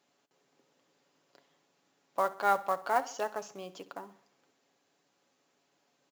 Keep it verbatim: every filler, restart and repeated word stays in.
пока пока вся косметика